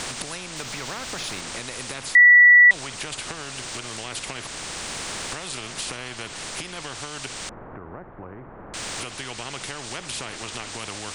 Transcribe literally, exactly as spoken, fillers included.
blame the bureaucracy, and, and that's... We just heard within the last twenty president say that he never heard directly that the Obamacare website was not going to work.